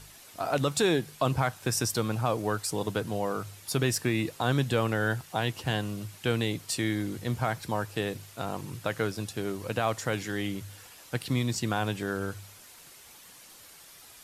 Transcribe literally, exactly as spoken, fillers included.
I'd love to unpack the system and how it works a little bit more. So basically, I'm a donor. I can donate to Impact Market. Um, that goes into a DAO treasury, a community manager,